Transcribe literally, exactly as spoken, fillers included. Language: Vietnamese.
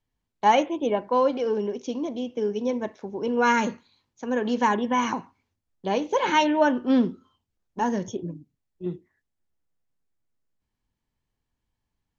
Đấy, thế thì là cô ấy đi ừ, nữ chính là đi từ cái nhân vật phục vụ bên ngoài, xong bắt đầu đi vào đi vào. Đấy, rất là hay luôn. Ừ. Bao giờ chị mình. Ừ.